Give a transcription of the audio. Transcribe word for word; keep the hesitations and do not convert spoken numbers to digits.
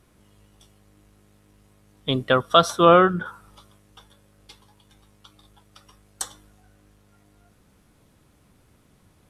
Enter password.